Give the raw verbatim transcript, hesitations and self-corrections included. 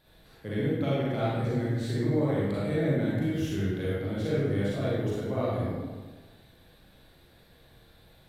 Eli nyt tarvitaan esimerkiksi nuorilta enemmän kypsyyttä, jotta ne selviäisi aikuisten vaatimuksista.